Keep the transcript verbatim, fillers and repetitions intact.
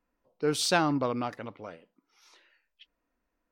There's sound, but I'm not going to play it.